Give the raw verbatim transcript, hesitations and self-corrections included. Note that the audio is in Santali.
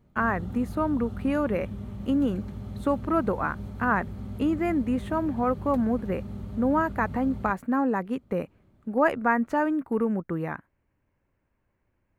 ᱟᱨ ᱫᱤᱥᱚᱢ ᱨᱩᱠᱷᱤᱭᱟᱹᱣ ᱨᱮ ᱤᱧᱤᱧ ᱥᱳᱯᱨᱳᱫᱚᱜᱼᱟ ᱟᱨ ᱤᱧᱨᱮᱱ ᱫᱤᱥᱚᱢ ᱦᱚᱲ ᱠᱚ ᱢᱩᱫᱽᱨᱮ ᱱᱚᱣᱟ ᱠᱟᱛᱷᱟᱧ ᱯᱟᱥᱱᱟᱣ ᱞᱟᱹᱜᱤᱫ ᱛᱮ ᱜᱚᱡ ᱵᱟᱧᱪᱟᱣ ᱤᱧ ᱠᱩᱨᱩᱢᱩᱴᱩᱭᱟ ᱾